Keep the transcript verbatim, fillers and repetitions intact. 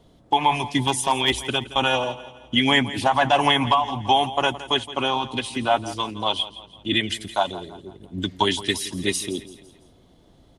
com uma motivação extra para, e um, em- já vai dar um embalo bom para depois para outras cidades onde nós iremos tocar eh, depois desse, desse